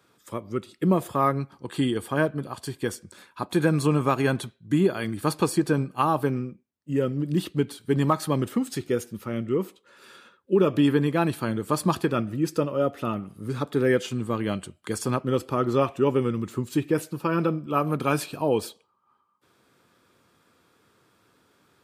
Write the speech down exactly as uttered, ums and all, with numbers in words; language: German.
würde ich immer fragen, okay, ihr feiert mit achtzig Gästen. Habt ihr denn so eine Variante B eigentlich? Was passiert denn A, wenn ihr nicht mit, wenn ihr maximal mit fünfzig Gästen feiern dürft? Oder B, wenn ihr gar nicht feiern dürft? Was macht ihr dann? Wie ist dann euer Plan? Habt ihr da jetzt schon eine Variante? Gestern hat mir das Paar gesagt, ja, wenn wir nur mit fünfzig Gästen feiern, dann laden wir dreißig aus.